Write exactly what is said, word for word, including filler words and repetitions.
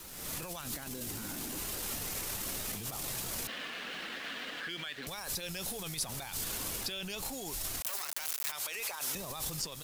ระหว่างการเดินทางหรือเปล่าคือหมายถึงว่าเจอเนื้อคู่มันมีสองแบบเจอเนื้อคู่ระหว่างการทางไปด้วยกันนึกออกว่าคนโสด